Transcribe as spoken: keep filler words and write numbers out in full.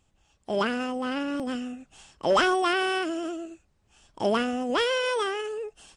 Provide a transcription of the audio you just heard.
La la la, la la, la la la,